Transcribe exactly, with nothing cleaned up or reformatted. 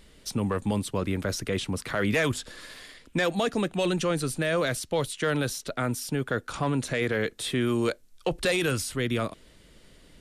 a number of months while the investigation was carried out. Now, Michael McMullen joins us now, a sports journalist and snooker commentator, to update us really on